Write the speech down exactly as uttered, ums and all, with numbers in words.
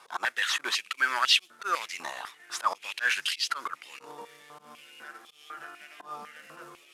Un aperçu de cette commémoration peu ordinaire. C'est un reportage de Tristan Goldbrunn.